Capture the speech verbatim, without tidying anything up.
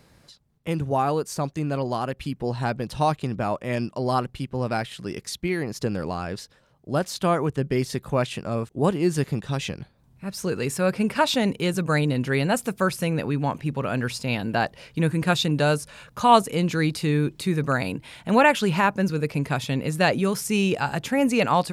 And while it's something that a lot of people have been talking about and a lot of people have actually experienced in their lives, let's start with the basic question of what is a concussion? Absolutely. So a concussion is a brain injury, and that's the first thing that we want people to understand, that, you know, concussion does cause injury to to the brain. And what actually happens with a concussion is that you'll see a, a transient alteration